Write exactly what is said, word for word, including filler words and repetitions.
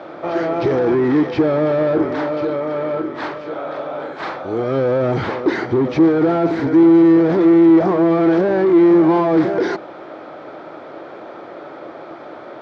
Ker که رفتی یاره